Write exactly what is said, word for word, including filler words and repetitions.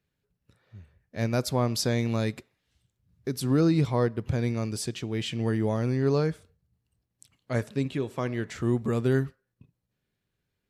And that's why I'm saying, like, it's really hard depending on the situation where you are in your life. I think you'll find your true brother